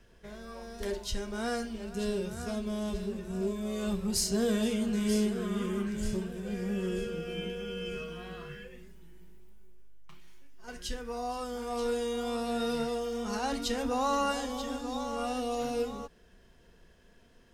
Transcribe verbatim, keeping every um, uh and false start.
در کمند خمم بوی حسینی هر که با هر که با